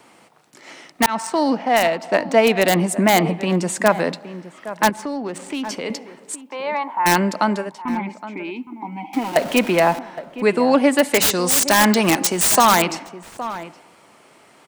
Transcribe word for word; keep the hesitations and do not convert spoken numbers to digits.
Now Saul heard that David and his men had been discovered, and Saul was seated, spear in hand, under the tamarisk tree on the hill at Gibeah, with all his officials standing at his side.